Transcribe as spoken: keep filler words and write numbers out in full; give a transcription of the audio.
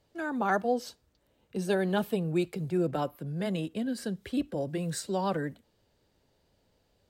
Our marbles? Is there nothing we can do about the many innocent people being slaughtered